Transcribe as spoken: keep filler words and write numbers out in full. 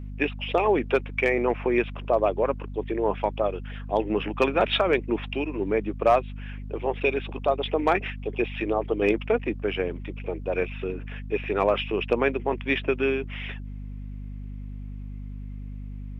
de execução, e tanto quem não foi executada agora, porque continuam a faltar algumas localidades, sabem que no futuro, no médio prazo, vão ser executadas também. Portanto, esse sinal também é importante, e depois é muito importante dar esse, esse sinal às pessoas. Também do ponto de vista de